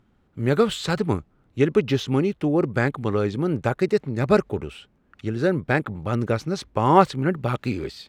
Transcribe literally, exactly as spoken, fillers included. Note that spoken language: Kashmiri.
مےٚ گوٚو صدمہ ییٚلہ بہٕ جسمٲنی طور بینک ملٲزمن دکہٕ دِتھ نیبر کوٚڈس ییٚلہ زن بینک بند گژھنس پانژھ منٹ باقی ٲسۍ